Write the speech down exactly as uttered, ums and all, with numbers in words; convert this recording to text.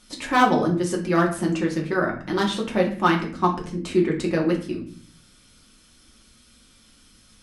to travel and visit the art centres of Europe, and I shall try to find a competent tutor to go with you.